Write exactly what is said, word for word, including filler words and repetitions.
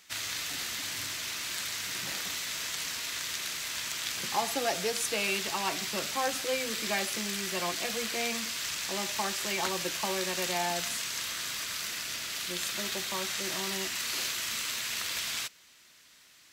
Also at this stage, I like to put parsley, which you guys can use that on everything. I love parsley. I love the color that it adds. Just sprinkle parsley on it.